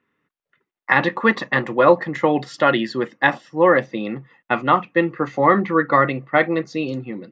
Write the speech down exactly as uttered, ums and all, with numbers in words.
Adequate and well-controlled studies with eflornithine have not been performed regarding pregnancy in humans.